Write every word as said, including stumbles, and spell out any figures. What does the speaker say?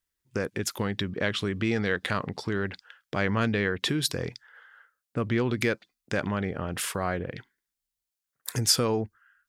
that it's going to actually be in their account and cleared by Monday or Tuesday, they'll be able to get that money on Friday. And so